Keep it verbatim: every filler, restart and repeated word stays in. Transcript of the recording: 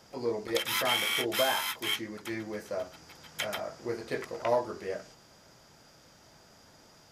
a little bit and trying to pull back, which you would do with a, uh, with a typical auger bit.